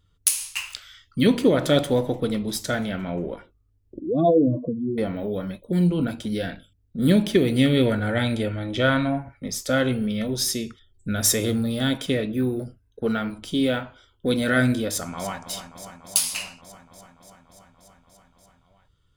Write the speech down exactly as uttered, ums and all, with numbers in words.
Nyuki watatu wako kwenye bustani ya maua. Wao wako juu ya maua mekundu na kijani. Nyuki wenyewe wana rangi ya manjano, mistari mieusi na sehemu yake ya juu kuna mkia wenye rangi ya samawati.